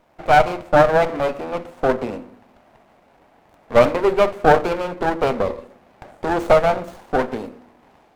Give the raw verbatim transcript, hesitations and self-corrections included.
carried forward, making it fourteen. When do we get fourteen in two tables? two sevens, fourteen.